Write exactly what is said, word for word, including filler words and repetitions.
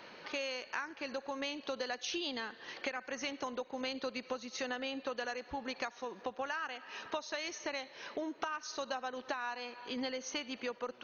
che anche il documento della Cina, che rappresenta un documento di posizionamento della Repubblica Popolare, possa essere un passo da valutare nelle sedi più opportune.